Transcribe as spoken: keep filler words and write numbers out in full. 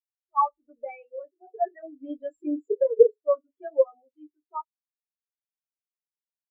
Pessoal, tudo bem? Hoje eu vou trazer um vídeo assim super gostoso que eu amo. Gente, eu só